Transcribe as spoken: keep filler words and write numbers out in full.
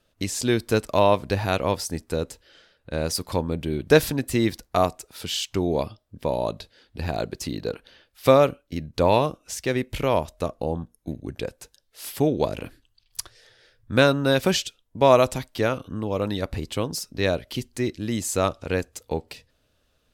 I slutet av det här avsnittet eh, så kommer du definitivt att förstå vad det här betyder. För idag ska vi prata om ordet får. Men eh, först bara tacka några nya patrons. Det är Kitty, Lisa, Rätt och